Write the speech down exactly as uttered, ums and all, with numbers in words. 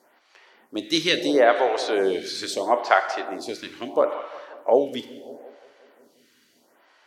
Men det her, det er vores øh, sæsonoptakt til den internationale håndbold, og vi